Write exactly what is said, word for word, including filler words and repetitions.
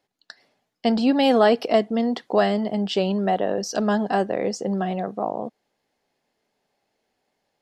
And you may like Edmund Gwenn and Jane Meadows, among others, in minor roles.